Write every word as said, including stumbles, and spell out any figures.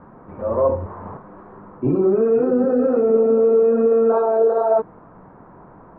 يا رب إن